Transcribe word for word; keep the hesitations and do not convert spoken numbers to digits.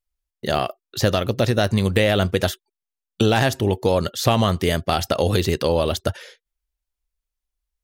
Ja se tarkoittaa sitä, että niin D L pitäisi lähestulkoon saman tien päästä ohi siitä O L:stä.